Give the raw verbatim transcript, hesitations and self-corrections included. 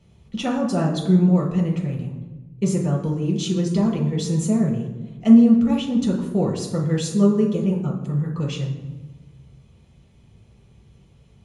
The child's eyes grew more penetrating. Isabel believed she was doubting her sincerity, and the impression took force from her slowly getting up from her cushion.